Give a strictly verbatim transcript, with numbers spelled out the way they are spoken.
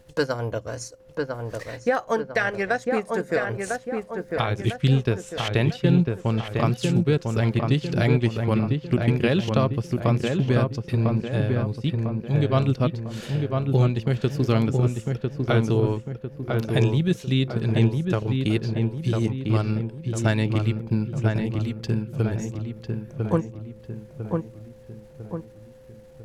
Besonderes, Besonderes. Ja, und Besonderes. Daniel, was spielst ja, du für Daniel, uns? Was spielst du für also ich spiele das Ständchen von Franz Schubert, das ist ein Gedicht eigentlich von Ludwig Rellstab, was Franz Schubert in äh, Musik umgewandelt hat. Und ich möchte dazu sagen, das ist also ein Liebeslied, in dem es darum geht, wie man seine Geliebten, seine Geliebten vermisst. Und, und, und